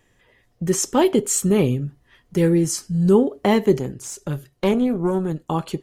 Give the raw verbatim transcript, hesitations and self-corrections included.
Despite its name, there is no evidence of any Roman occupation